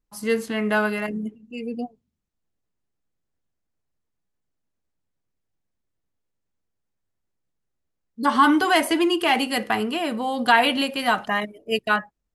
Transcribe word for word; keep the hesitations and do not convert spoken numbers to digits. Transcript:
Oxygen cylinder वगैरह ये सब चीजें तो। तो हम तो वैसे भी नहीं कैरी कर पाएंगे, वो गाइड लेके जाता है एक आध।